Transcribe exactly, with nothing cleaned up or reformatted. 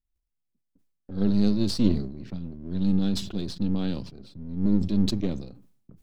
Earlier this year, we found a really nice place near my office, and we moved in together.